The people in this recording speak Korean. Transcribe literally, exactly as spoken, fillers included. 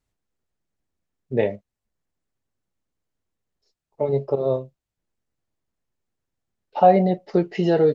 네. 그러니까 파인애플 피자를